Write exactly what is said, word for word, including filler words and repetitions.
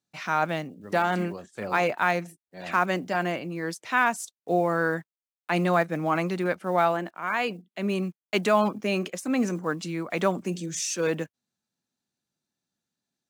haven't Remind done you of I failure. I've Yeah. haven't done it in years past, or I know I've been wanting to do it for a while, and I I mean, I don't think if something is important to you, I don't think you should